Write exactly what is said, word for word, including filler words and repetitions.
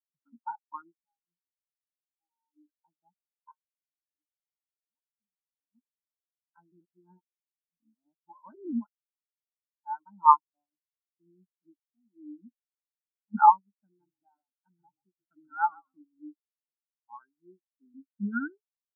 different platforms. And I guess I'm going to do that in Fort Worth. Out of my office, doing some things, and all of a sudden I got a message from neurology. Are you in here?